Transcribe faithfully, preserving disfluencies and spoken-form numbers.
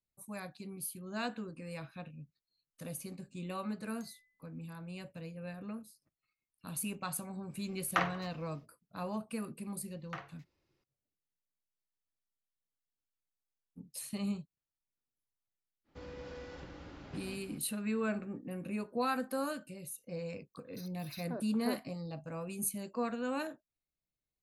fue aquí en mi ciudad, tuve que viajar trescientos kilómetros con mis amigas para ir a verlos. Así que pasamos un fin de semana de rock. ¿A vos qué, qué música te gusta? Sí. Y yo vivo en, en Río Cuarto, que es eh, co- en Argentina, en la provincia de Córdoba,